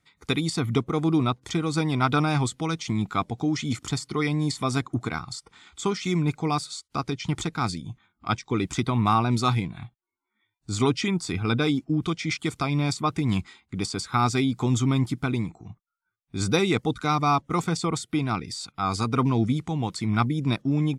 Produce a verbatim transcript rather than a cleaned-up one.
který se v doprovodu nadpřirozeně nadaného společníka pokouší v přestrojení svazek ukrást, což jim Nicholas statečně překazí, ačkoliv přitom málem zahyne. Zločinci hledají útočiště v tajné svatyni, kde se scházejí konzumenti pelinku. Zde je potkává profesor Spinalis a za drobnou výpomoc jim nabídne únik